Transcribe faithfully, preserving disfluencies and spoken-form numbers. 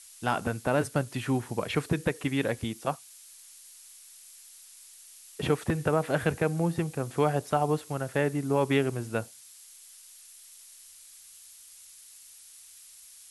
لا ده انت لازم تشوفه بقى. شفت انت الكبير اكيد صح؟ شفت انت بقى في اخر كام موسم كان في واحد صاحبه اسمه نفادي اللي هو بيغمز ده.